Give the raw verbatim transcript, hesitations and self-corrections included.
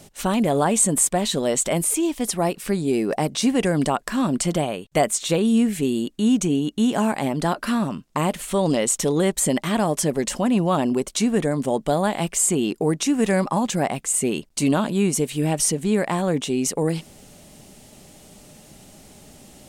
Find a licensed specialist and see if it's right for you at Juvederm dot com today. That's J U V E D E R M dot com. Add fullness to lips in adults over twenty-one with Juvederm Volbella X C or Juvederm Ultra X C. Do not use if you have severe allergies or